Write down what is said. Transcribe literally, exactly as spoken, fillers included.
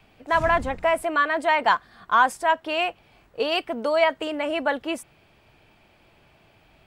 इतना बड़ा झटका ऐसे माना जाएगा। आस्था के एक दो या तीन नहीं बल्कि